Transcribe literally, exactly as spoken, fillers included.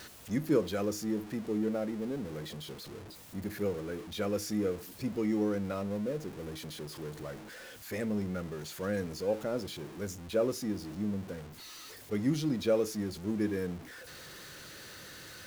You feel jealousy of people you're not even in relationships with. You can feel rela- jealousy of people you were in non-romantic relationships with, like family members, friends, all kinds of shit. Listen, jealousy is a human thing. But usually jealousy is rooted in